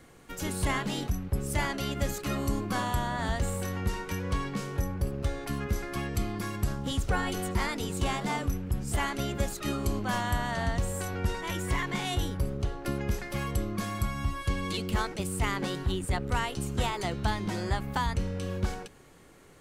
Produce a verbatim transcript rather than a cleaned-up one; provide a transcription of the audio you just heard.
To Sammy, Sammy the school bus. He's bright and he's yellow, Sammy the school bus. Hey Sammy! You can't miss Sammy, he's a bright yellow bundle of fun.